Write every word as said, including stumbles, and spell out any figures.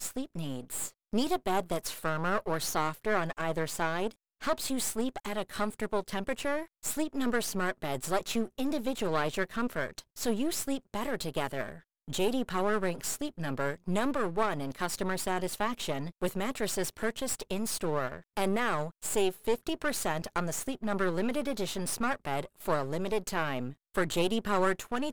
Sleep needs. Need a bed that's firmer or softer on either side? Helps you sleep at a comfortable temperature? Sleep Number smart beds let you individualize your comfort, so you sleep better together. J D Power ranks Sleep Number number one in customer satisfaction with mattresses purchased in-store. And now, save fifty percent on the Sleep Number limited edition smart bed for a limited time. For J D Power twenty